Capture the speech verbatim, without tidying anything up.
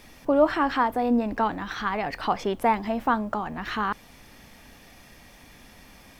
คุณลูกค้าคะใจเย็นๆก่อนนะคะเดี๋ยวขอชี้แจงให้ฟังก่อนนะคะ